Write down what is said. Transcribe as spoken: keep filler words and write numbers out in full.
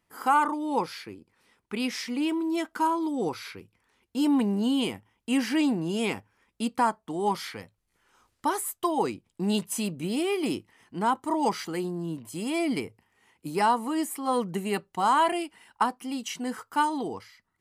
Хороший, пришли мне калоши, и мне, и жене, и Татоше. Постой, не тебе ли на прошлой неделе я выслал две пары отличных калош?